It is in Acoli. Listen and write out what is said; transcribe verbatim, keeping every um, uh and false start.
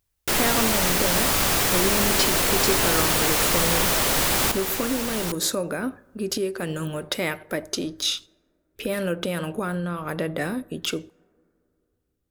Dako man bene ineno tic gitye ka romo lupwonye. Lupwonye ma i Busoga gitye ka nongo tek pa tic pien lutino kwan nok adada i cuk.